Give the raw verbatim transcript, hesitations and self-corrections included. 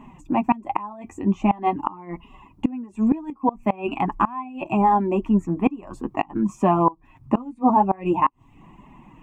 my friends Alex and Shannon are doing this really cool thing, and I am making some videos with them. So those will have already happened.